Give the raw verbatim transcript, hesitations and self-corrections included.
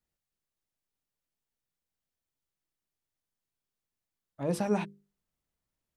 هي سهله.